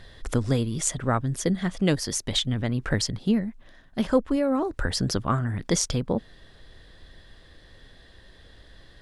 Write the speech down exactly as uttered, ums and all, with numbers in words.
"The lady," said Robinson, "hath no suspicion of any person here. I hope we are all persons of honour at this table."